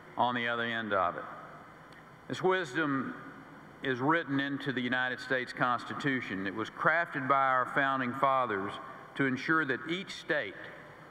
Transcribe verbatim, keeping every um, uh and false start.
on the other end of it. This wisdom is written into the United States Constitution. It was crafted by our founding fathers to ensure that each state